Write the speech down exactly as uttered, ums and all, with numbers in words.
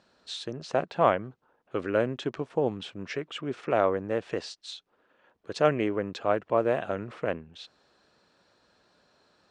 since that time, have learned to perform some tricks with flour in their fists, but only when tied by their own friends.